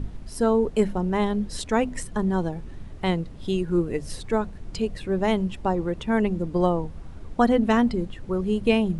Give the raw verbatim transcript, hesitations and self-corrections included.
So if a man strikes another, and he who is struck takes revenge by returning the blow, what advantage will he gain?